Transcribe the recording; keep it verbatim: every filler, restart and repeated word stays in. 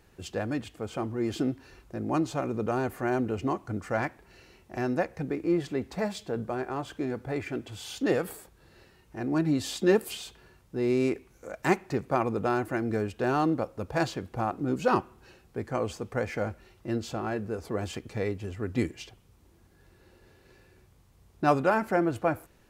is damaged for some reason, then one side of the diaphragm does not contract, and that can be easily tested by asking a patient to sniff, and when he sniffs, the active part of the diaphragm goes down, but the passive part moves up because the pressure inside the thoracic cage is reduced. Now, the diaphragm is by